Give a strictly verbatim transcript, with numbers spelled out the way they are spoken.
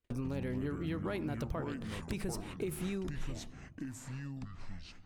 later, and you're you're right in that department, because if you. Because if you